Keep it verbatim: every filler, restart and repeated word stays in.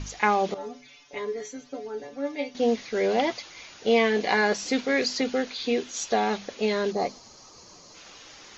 album, and this is the one that we're making through it. And uh, super, super cute stuff, and uh,